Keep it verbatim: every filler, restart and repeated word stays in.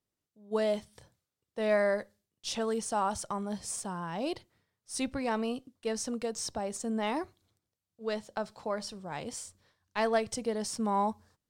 with their chili sauce on the side. Super yummy. Give some good spice in there with, of course, rice. I like to get a small